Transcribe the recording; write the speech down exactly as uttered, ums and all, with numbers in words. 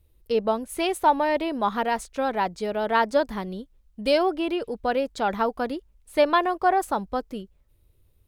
ଏବଂ ସେ ସମୟରେ ମହାରାଷ୍ଟ୍ର ରାଜ୍ୟର ରାଜଧାନୀ ଦେଓଗିରି ଉପରେ ଚଢ଼ାଉ କରି ସେମାନଙ୍କର ସମ୍ପତ୍ତି